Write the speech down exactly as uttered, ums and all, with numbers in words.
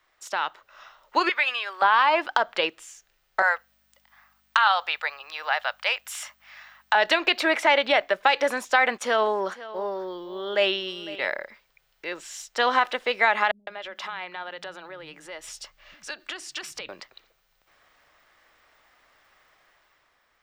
stop. We'll be bringing you live updates. Or, I'll be bringing you live updates. Uh, don't get too excited yet. The fight doesn't start until, until later. You'll still have to figure out how to measure time now that it doesn't really exist. So just, just stay tuned.